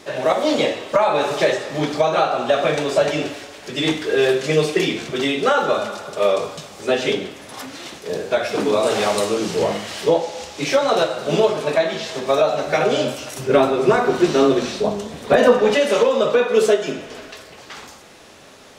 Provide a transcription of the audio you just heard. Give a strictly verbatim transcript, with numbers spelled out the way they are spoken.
Уравнение. Правая эта часть будет квадратом для p минус один поделить, э, минус три поделить на два э, значения. Э, так, чтобы она не равна нулю была. Но еще надо умножить на количество квадратных корней разных знаков из данного числа. Поэтому получается ровно p плюс один.